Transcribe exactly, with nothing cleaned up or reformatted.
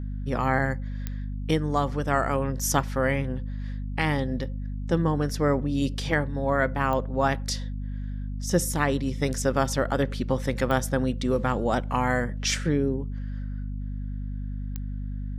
We are in love with our own suffering and the moments where we care more about what society thinks of us or other people think of us than we do about what our true